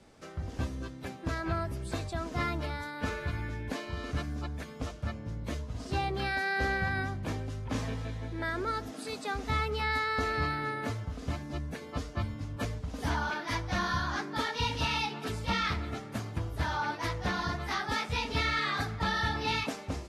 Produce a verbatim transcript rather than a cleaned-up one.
Ma moc przyciągania. Ziemia ma moc przyciągania. Co na to odpowie wielki świat? Co na to cała Ziemia odpowie?